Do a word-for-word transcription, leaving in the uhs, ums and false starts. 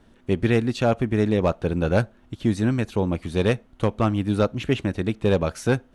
ve bir elli çarpı bir elli ebatlarında da iki yüz yirmi metre olmak üzere toplam yedi yüz altmış beş metrelik dere baksı